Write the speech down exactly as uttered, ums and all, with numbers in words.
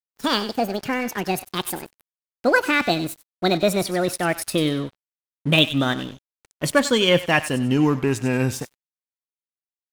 can because the returns are just excellent. But what happens when a business really starts to make money? Especially if that's a newer business